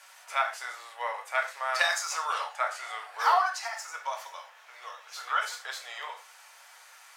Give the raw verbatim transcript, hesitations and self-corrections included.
Taxes as well. Tax man. Taxes are real. Taxes are real. How are the taxes in Buffalo, New York? It's, it's, it's New York.